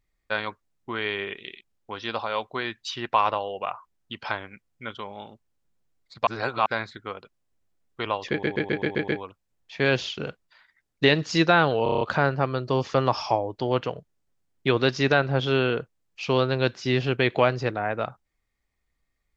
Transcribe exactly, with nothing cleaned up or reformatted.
但要贵，我记得好像贵七八刀吧，一盘那种十八三十个的，贵老确多了。确实，连鸡蛋我看他们都分了好多种，有的鸡蛋它是说那个鸡是被关起来的，